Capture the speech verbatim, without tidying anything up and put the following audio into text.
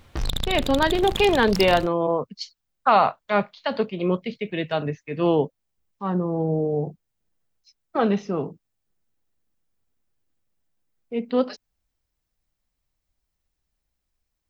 で、隣の県なんで、あの、父が来た時に持ってきてくれたんですけど、あの、そうなんですよ。えっと、私